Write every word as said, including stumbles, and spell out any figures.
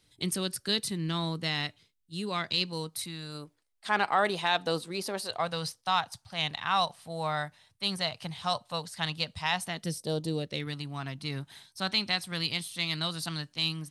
And so it's good to know that you are able to kind of already have those resources or those thoughts planned out for things that can help folks kind of get past that to still do what they really want to do. So I think that's really interesting. And those are some of the things